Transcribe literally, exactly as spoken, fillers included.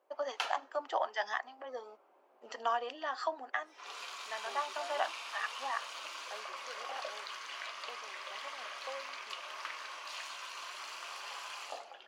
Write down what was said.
Tôi có thể tự ăn cơm trộn chẳng hạn, nhưng bây giờ nói đến là không muốn ăn là nó đang trong giai đoạn phản thôi ạ. Đấy, đúng rồi đấy bạn ơi. Bây giờ nói rất là tôi thì